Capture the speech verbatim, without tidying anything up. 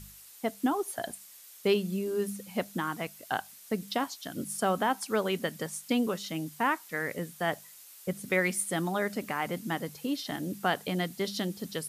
hypnosis. They use hypnotic uh, suggestions. So that's really the distinguishing factor, is that it's very similar to guided meditation, but in addition to just